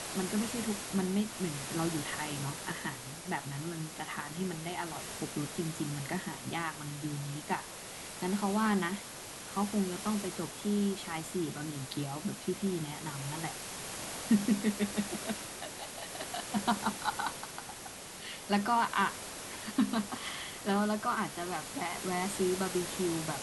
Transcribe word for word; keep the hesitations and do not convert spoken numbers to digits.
มันก็ไม่ใช่ทุก มันไม่เหมือนเราอยู่ไทยเนาะ อาหารแบบนั้นมันจะทานให้มันได้อร่อยครบรสจริง ๆ มันก็หายาก มันยูนิคอะ งั้นเขาว่านะ เขาคงจะต้องไปจบที่ชายสี่บะหมี่เกี๊ยวแบบที่พี่แนะนำนั่นแหละ แล้วก็อะ แล้ว แล้วก็อาจจะแบบแวะ แวะซื้อบาร์บีคิวแบบ